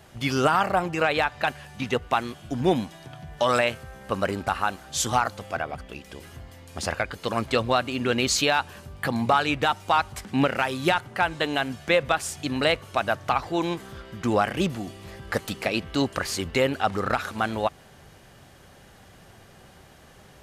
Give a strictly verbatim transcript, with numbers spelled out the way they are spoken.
dilarang dirayakan di depan umum oleh pemerintahan Soeharto pada waktu itu. Masyarakat keturunan Tionghoa di Indonesia kembali dapat merayakan dengan bebas Imlek pada tahun dua ribu. Ketika itu Presiden Abdurrahman